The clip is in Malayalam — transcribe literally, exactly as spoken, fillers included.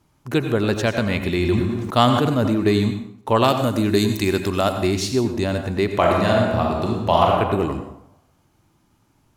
ഗഡ് വെള്ളച്ചാട്ട മേഖലയിലും കാങ്കർ നദിയുടെയും കൊളാബ് നദിയുടെയും തീരത്തുള്ള ദേശീയ ഉദ്യാനത്തിന്റെ പടിഞ്ഞാറൻ ഭാഗത്തും പാറക്കെട്ടുകളുണ്ട്.